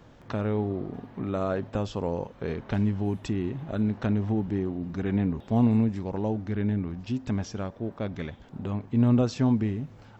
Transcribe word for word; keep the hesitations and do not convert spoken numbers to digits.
carreau la i bɛ taa sɔrɔ caniveau tɛ yen hali ni caniveau bɛ yen u gerenen don pont ninnu jukɔrɔlaw gerenen don ji tɛmɛsira ko ka gɛlɛn donc inondation bɛ yen